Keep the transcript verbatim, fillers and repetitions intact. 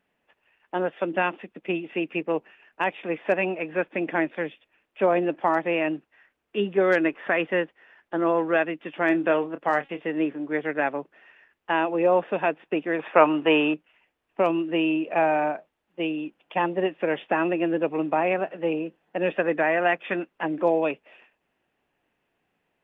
And it's fantastic to see people actually sitting, existing councillors, join the party and eager and excited and all ready to try and build the party to an even greater level. Uh, we also had speakers from the from the uh, the candidates that are standing in the Dublin by the inner city by-election and Galway.